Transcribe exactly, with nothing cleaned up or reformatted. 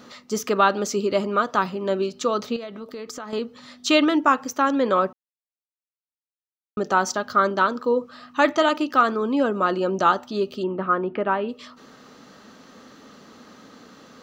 जिसके बाद मसीही रहनुमा Tahir Naveed Chaudhary advocate Sahib chairman Pakistan minority मुतासरा खानदान को हर तरह की कानूनी और माली अमदाद की यकीन दहानी कराई